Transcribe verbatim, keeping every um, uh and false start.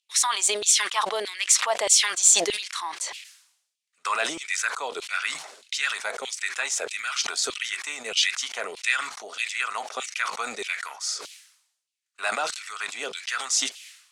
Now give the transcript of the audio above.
pour cent les émissions carbone en exploitation d'ici deux mille trente. Dans la ligne des accords de Paris, Pierre et Vacances détaille sa démarche de sobriété énergétique à long terme pour réduire l'empreinte carbone des vacances. La marque veut réduire de quarante-six